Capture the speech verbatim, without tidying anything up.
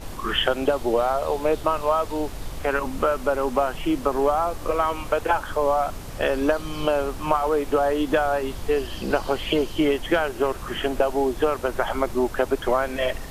کوشەندە بووە ئومێدمان وابوو بەرەوباشی بڕوا بەڵام بەداخەوە لەم ماوەی دواییدا نەخۆشیەکی هێچگار زۆر کوشندە بوو زۆر بە زەحمەت بوو کە بتوانێت